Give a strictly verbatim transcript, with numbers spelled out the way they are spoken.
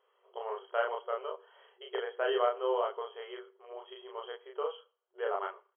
como nos está demostrando, y que le está llevando a conseguir muchísimos éxitos de la mano.